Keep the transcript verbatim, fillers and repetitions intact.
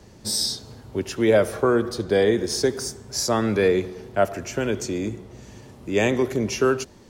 which we have heard today, the sixth Sunday after Trinity, the Anglican Church